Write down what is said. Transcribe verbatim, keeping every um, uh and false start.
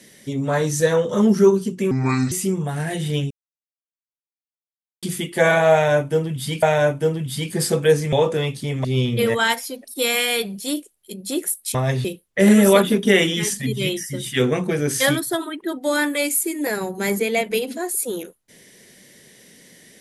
E, mas é um, é um jogo que tem essa imagem que fica dando dica, dando dicas sobre as imagens também, que imagem, né? Eu acho que é Di- Dixit. Imagem. Eu não É, eu sei acho que é pronunciar isso, direito. Dixit, alguma coisa Eu assim. não sou muito boa nesse, não, mas ele é bem facinho.